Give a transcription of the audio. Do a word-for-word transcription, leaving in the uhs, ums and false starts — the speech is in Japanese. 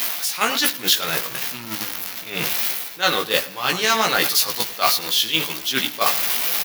さんじゅっぷんしかないのね、うんうん、なので間に合わないと悟ったその主人公のジュリは